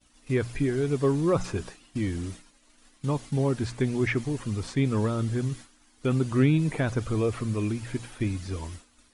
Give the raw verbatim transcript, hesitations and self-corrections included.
He appeared of a russet hue, not more distinguishable from the scene around him than the green caterpillar from the leaf it feeds on.